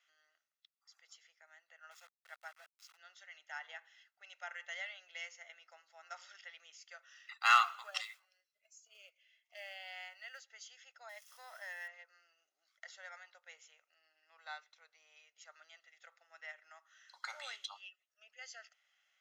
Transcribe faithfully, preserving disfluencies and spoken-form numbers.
specificamente, non lo so, non sono in Italia, quindi parlo italiano e inglese e mi confondo, a volte li mischio. Ah, Comunque, ok. sì, eh, nello specifico, ecco, ehm, è sollevamento pesi, mm, null'altro di, diciamo, niente di troppo moderno. Ho Poi capito. mi piace